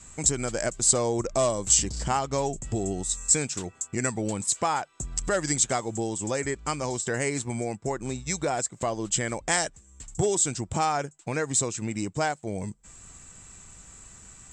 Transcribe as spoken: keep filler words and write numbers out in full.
Welcome to another episode of Chicago Bulls Central, your number one spot for everything Chicago Bulls related. I'm the host, Derek Hayes, but more importantly, you guys can follow the channel at Bulls Central Pod on every social media platform.